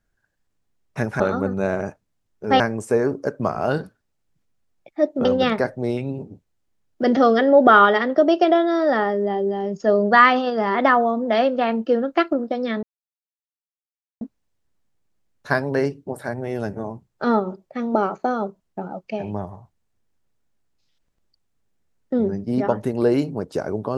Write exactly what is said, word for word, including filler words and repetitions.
Than thời mình Đó. à, ừ, Khoan, ăn xíu ít mỡ, thích rồi khoan mình nha. cắt miếng. Bình thường anh mua bò là anh có biết cái đó nó là là là sườn vai hay là ở đâu không, để em ra em kêu nó cắt luôn cho nhanh. Thăn đi, mua thăn đi là ngon. Ờ, thăn bò phải không? Rồi, ok. Thăn bò. Ừ, với rồi. bông thiên lý ngoài chợ cũng có